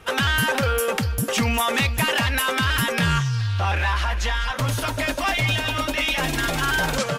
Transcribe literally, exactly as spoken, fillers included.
चुमा में कराना माना तो राजा रुस के कोई लुधियाना